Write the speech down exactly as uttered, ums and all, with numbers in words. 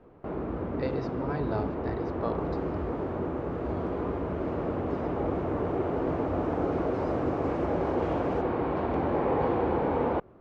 It is my love that is bold.